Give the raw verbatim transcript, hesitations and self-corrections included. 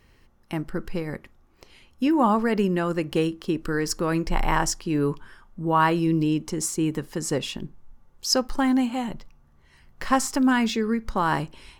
and prepared. You already know the gatekeeper is going to ask you why you need to see the physician. So plan ahead. Customize your reply